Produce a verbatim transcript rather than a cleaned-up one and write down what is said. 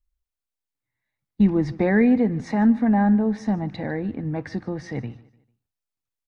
He was buried in San Fernando Cemetery in Mexico City.